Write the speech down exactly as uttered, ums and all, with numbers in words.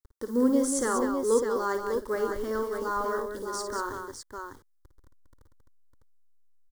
The moon itself looked like a great pale flower in the sky.